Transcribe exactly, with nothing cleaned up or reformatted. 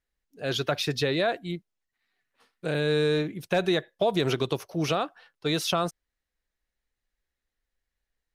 że tak się dzieje i, yy, i wtedy jak powiem, że go to wkurza, to jest szansa,